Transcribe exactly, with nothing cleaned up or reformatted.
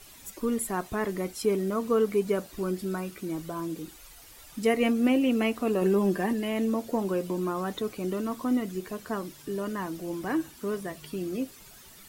skul sa apar gachiel nogol gi japuonj Mike Nyabangi. Jariemb meli Michael Olunga ne en mokwongo e Bomawato kendo nokonyo ji kaka Lona Agumba, Rose Akinyi,